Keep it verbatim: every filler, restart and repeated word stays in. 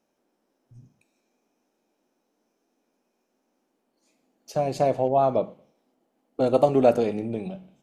ใช่ใช่เพราะว่าแบบเออก็ต้องดูแลตัวเองนิดนึงอะ